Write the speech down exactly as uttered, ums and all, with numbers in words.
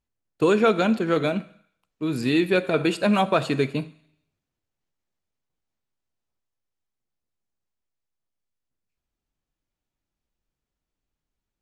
Tô jogando, tô jogando. Inclusive, acabei de terminar uma partida aqui.